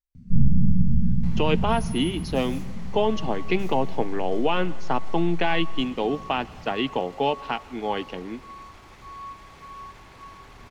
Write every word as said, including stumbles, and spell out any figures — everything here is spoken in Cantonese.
在巴士上，剛才經過銅鑼灣霎東街，見到發仔哥哥拍外景。